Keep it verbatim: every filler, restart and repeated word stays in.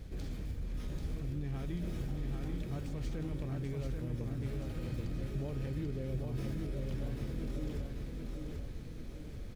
निहारी निहारी आज first time मैं पराठे के साथ में पराठे के साथ बहुत हैवी हो जाएगा बहुत हैवी हो जाएगा